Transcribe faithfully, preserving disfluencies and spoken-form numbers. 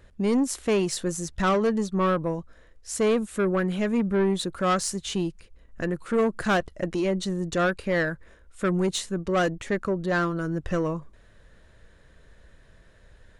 Min's face was as pallid as marble, save for one heavy bruise across the cheek, and a cruel cut at the edge of the dark hair, from which the blood trickled down on the pillow.